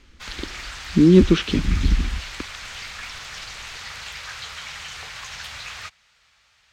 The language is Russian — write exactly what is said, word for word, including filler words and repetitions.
Нетушки.